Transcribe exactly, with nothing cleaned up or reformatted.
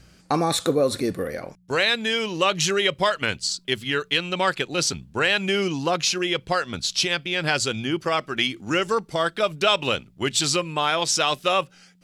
I'm Oscar Wells Gabriel. Brand new luxury apartments. If you're in the market, listen. Brand new luxury apartments. Champion has a new property, River Park of Dublin, which is a mile south of